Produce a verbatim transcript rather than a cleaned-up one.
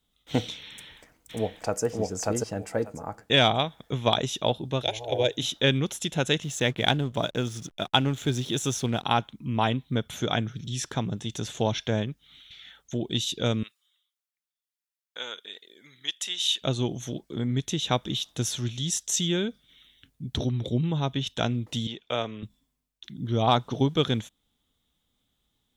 Oh, tatsächlich, oh, das ist tatsächlich ein Trademark. Ja, war ich auch überrascht, wow. aber ich äh, nutze die tatsächlich sehr gerne, weil es, äh, an und für sich ist es so eine Art Mindmap für ein Release, kann man sich das vorstellen, wo ich ähm, äh, mittig, also wo mittig habe ich das Release-Ziel, drumrum habe ich dann die ähm, ja, gröberen